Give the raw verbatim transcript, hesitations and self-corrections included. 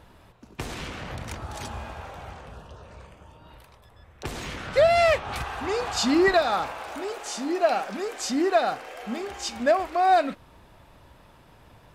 Que? Mentira! Mentira! Mentira! Mentira! Não, mano!